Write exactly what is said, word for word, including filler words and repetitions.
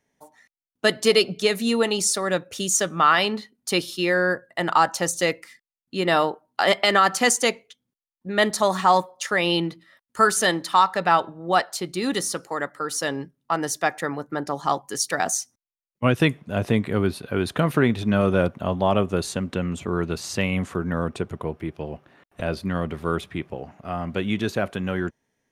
But did it give you any sort of peace of mind to hear an autistic, you know, an autistic mental health trained person talk about what to do to support a person on the spectrum with mental health distress? Well, I think I think it was it was comforting to know that a lot of the symptoms were the same for neurotypical people as neurodiverse people. Um, but you just have to know your